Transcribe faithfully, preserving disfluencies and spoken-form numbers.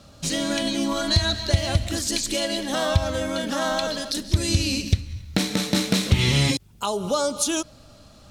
Is there anyone out there? 'Cause it's getting harder and harder to breathe. I want to